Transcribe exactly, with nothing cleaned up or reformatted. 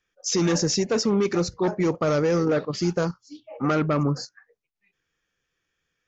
Si necesitas un microscopio para ver la cosita, mal vamos.